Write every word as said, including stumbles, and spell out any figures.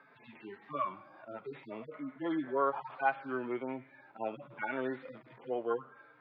G P U flow, uh, based on where you were, how fast you were moving, uh, what the boundaries of the control were.